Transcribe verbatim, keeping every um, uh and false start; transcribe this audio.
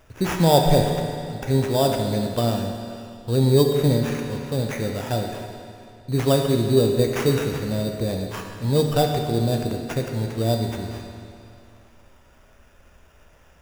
It's a small pet, contains lodging in a barn, or in the oak fence or furniture of a house. It is likely to do a vexatious amount of damage, and no practical method of checking its ravages